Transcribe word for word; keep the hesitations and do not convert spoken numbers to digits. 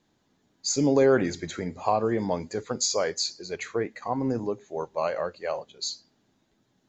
Similarities between pottery among different sites is a trait commonly looked for by archaeologists.